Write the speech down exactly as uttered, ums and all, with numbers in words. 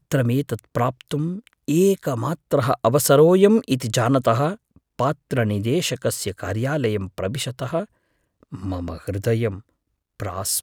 पत्रमेतत् प्राप्तुम् एकमात्रः अवसरोऽयम् इति जानतः पात्रनिदेशकस्य कार्यालयं प्रविशतः मम हृदयं प्रास्पृशत्।